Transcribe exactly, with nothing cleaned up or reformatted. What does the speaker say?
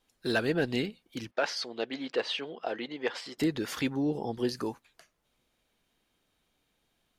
La même année, il passe son habilitation à l'université de Fribourg-en-Brisgau.